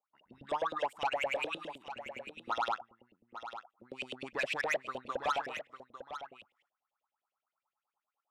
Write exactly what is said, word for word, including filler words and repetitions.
Voglio fare ma mi piacerebbe un domani, un domani.